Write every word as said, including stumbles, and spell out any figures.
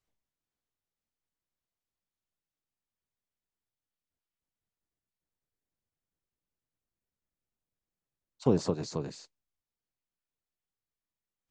そうです、そうです、そうです。